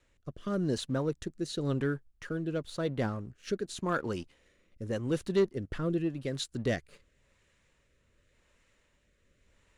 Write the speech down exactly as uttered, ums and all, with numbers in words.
Upon this, Melek took the cylinder, turned it upside down, shook it smartly, and then lifted it and pounded it against the deck.